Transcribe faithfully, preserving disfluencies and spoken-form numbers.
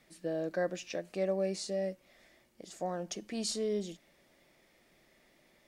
The garbage truck getaway set is four hundred two pieces.